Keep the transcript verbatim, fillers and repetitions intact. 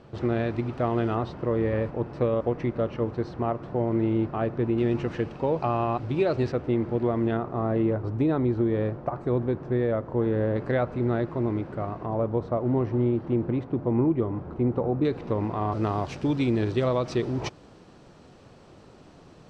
Rôzne digitálne nástroje od počítačov cez smartfóny, iPady, neviem čo všetko. A výrazne sa tým podľa mňa aj zdynamizuje také odvetvie, ako je kreatívna ekonomika, alebo sa umožní tým prístupom ľuďom k týmto objektom a na študijné vzdelávacie účely